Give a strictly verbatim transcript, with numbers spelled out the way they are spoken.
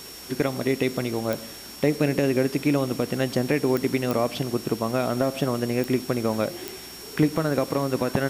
இருக்கிற மாதிரியே டைப் பண்ணிக்கோங்க. டைப் பண்ணிவிட்டு அதுக்கடுத்து கீழே வந்து பார்த்தீங்கன்னா ஜென்ரேட் ஓடிபின்னு ஒரு ஆப்ஷன் கொடுத்துருப்பாங்க. அந்த ஆப்ஷனை வந்து நீங்கள் கிளிக் பண்ணிக்கோங்க. கிளிக் பண்ணதுக்கப்புறம் வந்து பார்த்தீங்கன்னா